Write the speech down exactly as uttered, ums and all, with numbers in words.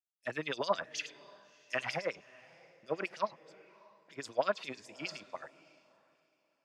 and then you launch, and hey, nobody comes because launching is the easy part.